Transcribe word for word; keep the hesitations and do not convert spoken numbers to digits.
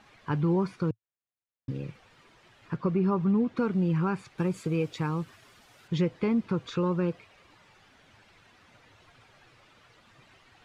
a dôstojne. Ako by ho vnútorný hlas presviečal, že tento človek